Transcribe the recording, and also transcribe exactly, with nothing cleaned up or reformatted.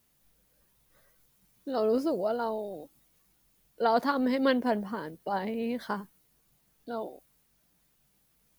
เรารู้สึกว่าเราเราทำให้มันผ่านๆไปค่ะเรา